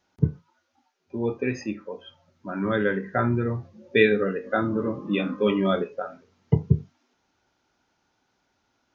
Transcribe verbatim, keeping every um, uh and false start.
Tuvo tres hijos: Manuel Alejandro, Pedro Alejandro y Antonio Alejandro.